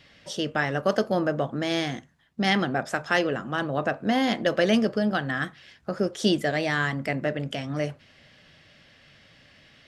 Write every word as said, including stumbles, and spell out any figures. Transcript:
โอเคไปแล้วก็ตะโกนไปบอกแม่แม่เหมือนแบบซักผ้าอยู่หลังบ้านบอกว่าแบบแม่เดี๋ยวไปเล่นกับเพื่อนก่อนนะก็คือขี่จักรยานกันไปเป็นแก๊งเลย